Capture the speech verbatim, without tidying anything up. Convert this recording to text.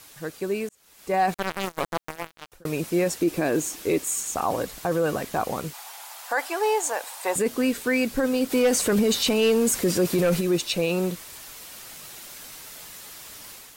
Hercules, definitely Prometheus because it's solid. I really like that one. Hercules physically freed Prometheus from his chains because, like, you know, he was chained.